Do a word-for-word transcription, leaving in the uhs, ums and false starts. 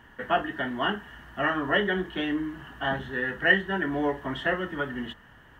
Republican one. Ronald Reagan came as a president, a more conservative administration.